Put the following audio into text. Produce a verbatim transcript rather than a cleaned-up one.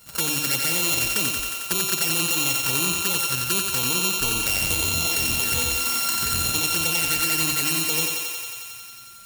completado en la región, principalmente en las provincias de Toledo y Cuenca.